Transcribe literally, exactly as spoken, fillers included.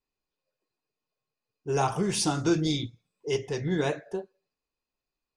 La rue Saint-Denis était muette.